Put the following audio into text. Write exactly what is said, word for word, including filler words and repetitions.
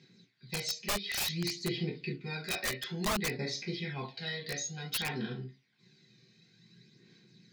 Westlich schließt sich mit Gebirge Altona der westliche Hauptteil des Nanshan an.